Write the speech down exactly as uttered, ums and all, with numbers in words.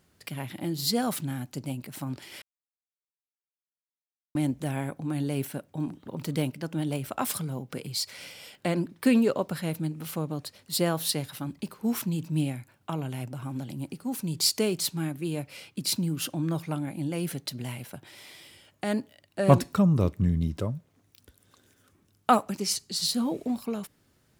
te krijgen. En zelf na te denken van... moment daar om mijn leven om, om te denken dat mijn leven afgelopen is. En kun je op een gegeven moment bijvoorbeeld zelf zeggen van... ik hoef niet meer allerlei behandelingen. Ik hoef niet steeds maar weer iets nieuws om nog langer in leven te blijven. En, uh, Wat kan dat nu niet dan? Oh, het is zo ongelooflijk.